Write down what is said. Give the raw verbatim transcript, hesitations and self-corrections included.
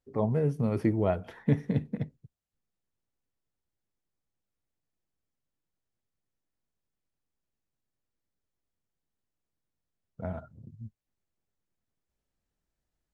tomes no es igual. Ah,